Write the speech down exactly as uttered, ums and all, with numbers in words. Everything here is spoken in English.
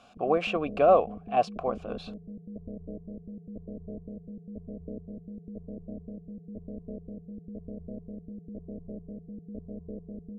"But where shall we go?" asked Porthos.